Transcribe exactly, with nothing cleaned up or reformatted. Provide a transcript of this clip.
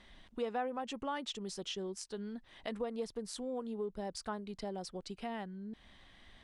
We are very much obliged to Mister Chilston, and when he has been sworn he will perhaps kindly tell us what he can."